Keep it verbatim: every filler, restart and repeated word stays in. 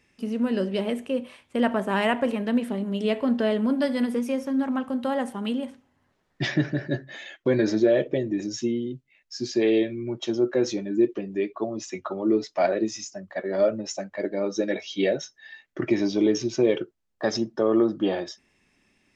Muchísimo de los viajes que se la pasaba era peleando a mi familia con todo el mundo. Yo no sé si eso es normal con todas las familias. Bueno, eso ya depende, eso sí sucede en muchas ocasiones, depende de cómo estén como los padres, si están cargados o no están cargados de energías, porque eso suele suceder casi todos los viajes.